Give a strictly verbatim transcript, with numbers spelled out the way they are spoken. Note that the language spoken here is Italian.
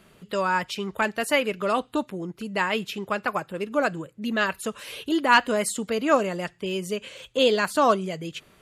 a cinquantasei virgola otto punti dai cinquantaquattro virgola due di marzo. Il dato è superiore alle attese e la soglia dei